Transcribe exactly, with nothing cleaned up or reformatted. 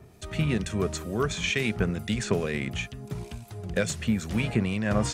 S P into its worst shape in the diesel age. S P's weakening and